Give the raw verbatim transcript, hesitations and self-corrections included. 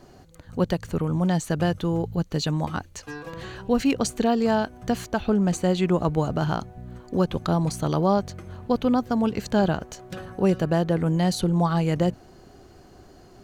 وتكثر المناسبات والتجمعات. وفي أستراليا تفتح المساجد أبوابها وتقام الصلوات وتنظم الإفطارات ويتبادل الناس المعايدات